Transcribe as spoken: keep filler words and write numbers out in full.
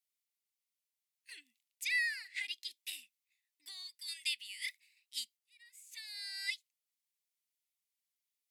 じゃあ張り切って合コンデビューいってらっしゃい。